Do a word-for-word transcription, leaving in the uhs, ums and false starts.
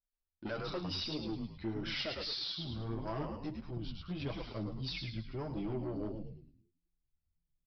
La tradition dit que chaque souverain épouse plusieurs femmes issues du clan des Oromo.